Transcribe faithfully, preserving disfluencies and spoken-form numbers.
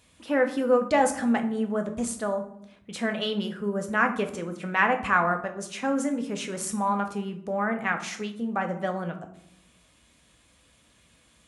Care if Hugo does come at me with a pistol, returned Amy, who was not gifted with dramatic power, but was chosen because she was small enough to be borne out shrieking by the villain of the